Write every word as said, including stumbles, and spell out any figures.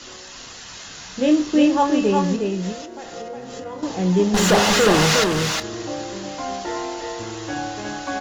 Lim Kui Hong Daisy and Lim Seok Hui.